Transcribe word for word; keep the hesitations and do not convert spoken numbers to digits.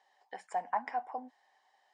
ist sein Ankerpunkt